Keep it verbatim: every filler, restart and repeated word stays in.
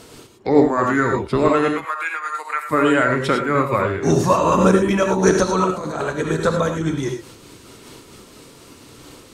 Oh Mario, secondo che non mi dice come fare, che c'è da fare? Uffa, mamma mia, una conghetta con l'acqua calda che mette a bagno i piedi.